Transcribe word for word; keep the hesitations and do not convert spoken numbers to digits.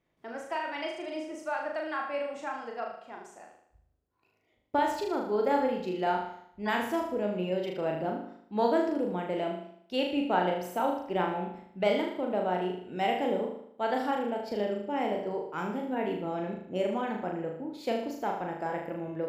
నమస్కారం NSTV news కి స్వాగతం. నా పేరు ఉషా. ముందుగా ముఖ్యాంశాలు. పశ్చిమ గోదావరి జిల్లా నర్సాపురం నియోజకవర్గం మొగల్తూరు మండలం కేపీపాలెం సౌత్ గ్రామం బెల్లంకొండవారి మెరకలో పదహారు లక్షల రూపాయలతో అంగన్వాడీ భవనం నిర్మాణ పనులకు శంకుస్థాపన కార్యక్రమంలో